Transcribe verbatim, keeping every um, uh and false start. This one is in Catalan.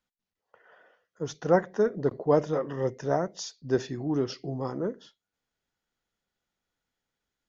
Es tracta de quatre retrats de figures humanes.